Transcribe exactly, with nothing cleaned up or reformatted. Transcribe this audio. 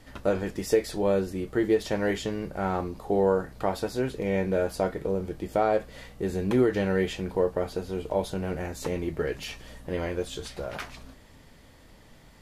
eleven fifty-six was the previous generation um, Core processors, and uh, socket eleven fifty-five is a newer generation Core processors, also known as Sandy Bridge. Anyway, that's just uh,